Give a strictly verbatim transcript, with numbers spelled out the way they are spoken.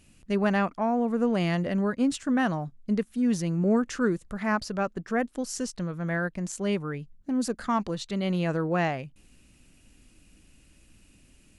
They went out all over the land and were instrumental in diffusing more truth perhaps about the dreadful system of American slavery than was accomplished in any other way.